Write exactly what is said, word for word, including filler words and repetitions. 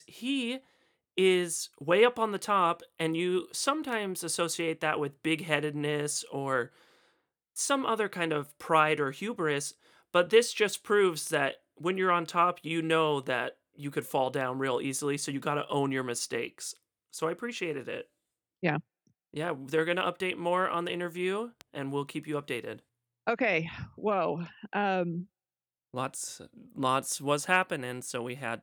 He is way up on the top, and you sometimes associate that with big-headedness or some other kind of pride or hubris, but this just proves that when you're on top, you know that you could fall down real easily, so you gotta own your mistakes. So I appreciated it. Yeah. Yeah, they're gonna update more on the interview, and we'll keep you updated. Okay. Whoa. Um, Lots lots was happening, so we had